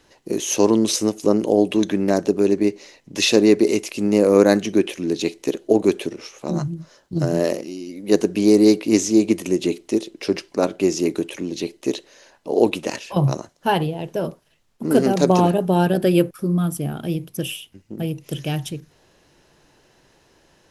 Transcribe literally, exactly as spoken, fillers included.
E, sorunlu sınıfların olduğu günlerde böyle bir dışarıya bir etkinliğe öğrenci götürülecektir. O götürür Hı falan. hı. Hı E, hı. Ya da bir yere geziye gidilecektir. Çocuklar geziye götürülecektir. O gider O. falan. Her yerde o. Bu Hı hı, kadar tabii tabii. bağıra bağıra da yapılmaz ya. Ayıptır. Hı hı. Ayıptır gerçekten.